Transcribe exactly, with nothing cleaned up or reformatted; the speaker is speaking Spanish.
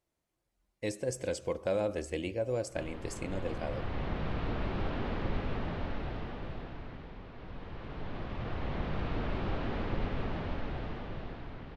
Esta es transportada desde el hígado hasta el intestino delgado.